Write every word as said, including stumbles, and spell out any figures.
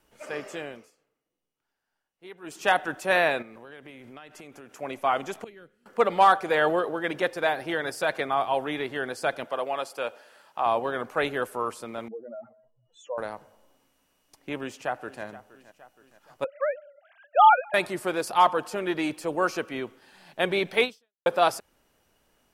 Stay tuned. Hebrews chapter ten. We're going to be nineteen through twenty-five. And just put your put a mark there. We're we're going to get to that here in a second. I'll, I'll read it here in a second. But I want us to. Uh, we're going to pray here first, and then we're going to start out. Hebrews chapter ten. Let's pray. God, thank you for this opportunity to worship you and be patient with us.